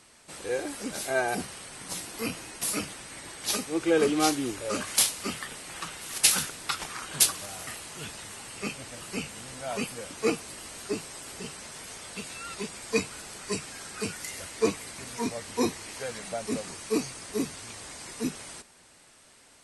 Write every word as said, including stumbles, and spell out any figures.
Yeah. Uh. Look like a human being.